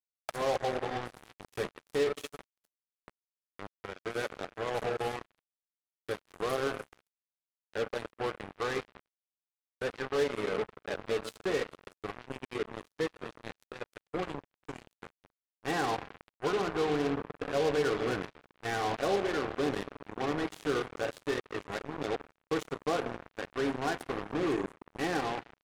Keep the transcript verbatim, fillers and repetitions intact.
I'll hold on, take the pitch. I'm going to do that with that well hold on. Check the rudder. Everything's working great. Set your radio at mid-stick. So when you get mid-stick, it's set to twenty. Now, we're going to go into elevator limit. Now, elevator limit, you want to make sure that stick is right in the middle. Push the button, that green light's going to move. Now,